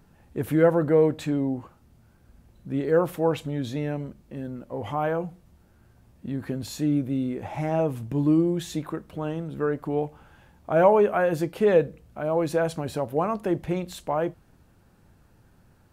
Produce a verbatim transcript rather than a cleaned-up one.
If you ever go to the Air Force Museum in Ohio, you can see the Have Blue secret plane. It's very cool. I always, I, as a kid, I always asked myself, why don't they paint spy